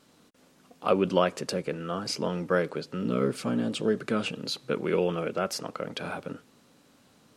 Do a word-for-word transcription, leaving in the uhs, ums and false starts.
I would like to take a nice long break with no financial repercussions, but we all know that's not going to happen.